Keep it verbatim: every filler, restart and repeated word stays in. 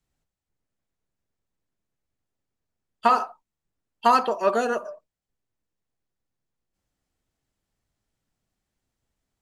हाँ हाँ, तो अगर